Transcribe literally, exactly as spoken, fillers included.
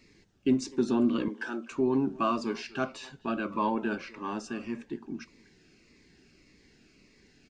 Insbesondere im Kanton Basel-Stadt war der Bau der Straße heftig umstritten.